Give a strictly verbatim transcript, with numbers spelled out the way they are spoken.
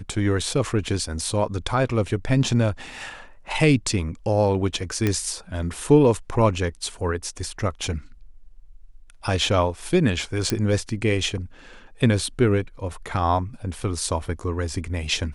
to your suffrages and sought the title of your pensioner, hating all which exists and full of projects for its destruction. I shall finish this investigation in a spirit of calm and philosophical resignation.